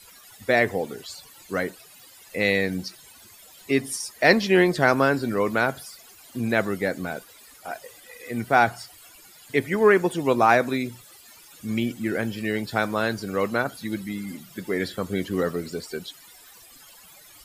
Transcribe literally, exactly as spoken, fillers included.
bag holders, right? And it's engineering timelines and roadmaps never get met. Uh, in fact, if you were able to reliably meet your engineering timelines and roadmaps, you would be the greatest company to have ever existed.